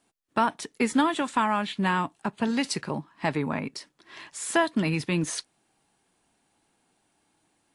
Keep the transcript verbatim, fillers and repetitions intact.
But is Nigel Farage now a political heavyweight? Certainly he's being